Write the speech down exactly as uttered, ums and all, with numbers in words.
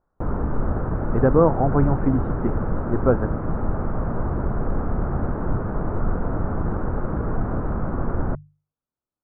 Mais d'abord, renvoyons Félicité, les pas à nous.